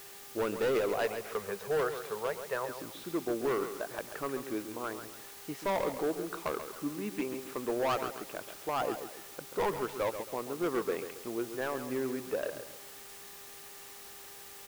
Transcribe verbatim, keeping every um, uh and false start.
One day, alighting from his horse to write down some suitable words that had come into his mind, he saw a golden carp who, leaping from the water to catch flies, had thrown herself upon the river bank and was now nearly dead.